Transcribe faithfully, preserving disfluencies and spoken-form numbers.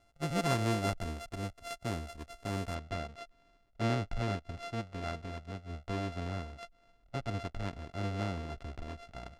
We hid our new weapons beneath the skins which formed our beds, and then Perry conceived the idea of using bows and arrows, weapons apparently unknown up until this time.